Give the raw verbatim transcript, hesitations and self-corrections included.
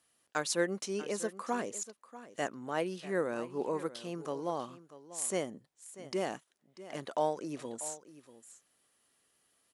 Our certainty is of Christ, that mighty hero who overcame the law, sin, death, and all evils.